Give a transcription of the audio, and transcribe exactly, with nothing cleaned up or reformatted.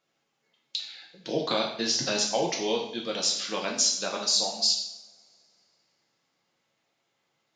Brucker ist als Autor über das Florenz der Renaissance